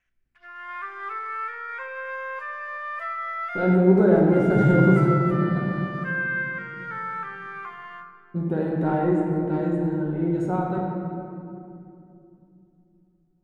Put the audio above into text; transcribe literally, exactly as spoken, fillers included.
لا موضة يعني ايه ثانية موضة؟ انت انت عايزني انت عايزني ايه اساعدك؟